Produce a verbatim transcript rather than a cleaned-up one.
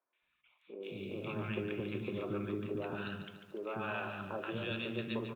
eh, una experiencia que seguramente te va, te va a ayudar a entender por